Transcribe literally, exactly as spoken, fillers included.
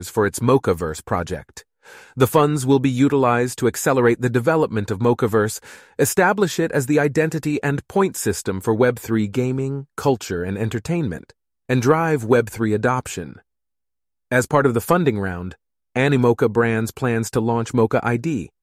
for its Mochaverse project. The funds will be utilized to accelerate the development of Mochaverse, establish it as the identity and point system for Web three gaming, culture, and entertainment, and drive Web three adoption. As part of the funding round, Animoca Brands plans to launch Mocha I D,